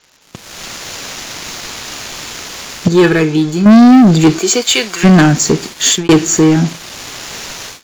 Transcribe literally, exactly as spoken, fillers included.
Евровидение две тысячи двенадцать, Швеция.